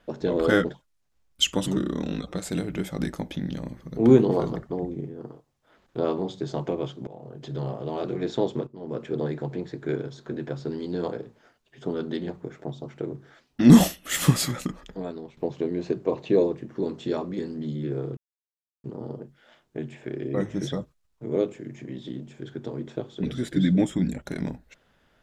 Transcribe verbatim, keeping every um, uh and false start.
Partir euh, Après, contre. je pense Hmm. qu'on a passé l'âge de faire des campings, hein. On n'a pas Oui, non, là, vraiment. maintenant, oui. euh, Là, avant, c'était sympa parce que bon, on était dans la- dans l'adolescence. Maintenant, bah, tu vois, dans les campings, c'est que, c'est que des personnes mineures et c'est plutôt notre délire, quoi, je pense, hein, je t'avoue. Non, je pense pas. Non. Ouais, non, je pense que le mieux, c'est de partir. Tu te loues un petit Airbnb. euh, non, et tu fais, Ouais, tu c'est fais ce que, ça. voilà, tu, tu visites, tu fais ce que tu as envie de faire. En C'est tout cas, c'est c'était des bons souvenirs quand même, hein.